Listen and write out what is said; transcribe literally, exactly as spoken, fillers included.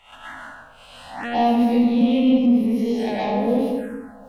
Ähm, für diejenigen, die sich erholen,